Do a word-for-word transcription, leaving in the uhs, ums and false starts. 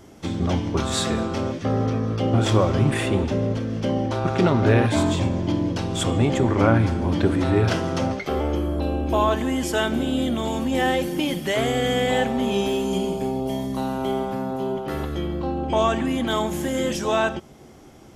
Não pôde ser. Mas ora, enfim, por que não deste somente um raio ao teu viver? Olho, examino-me a epiderme. Olho e não vejo a